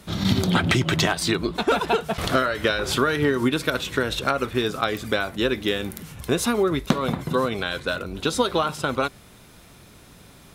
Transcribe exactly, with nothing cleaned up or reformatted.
I pee potassium. Alright guys, so right here we just got stretched out of his ice bath yet again. And this time we're going to be throwing throwing knives at him. Just like last time, but